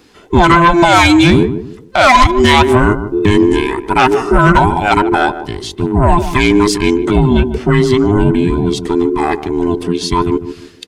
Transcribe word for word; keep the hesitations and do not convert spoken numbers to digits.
Want to remind you, I've never been there, but I've heard a lot about this. The world famous Angola prison rodeo is coming back in one oh three point seven.